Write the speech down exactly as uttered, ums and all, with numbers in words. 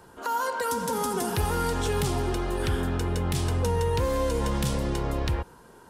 I don't wanna hurt you.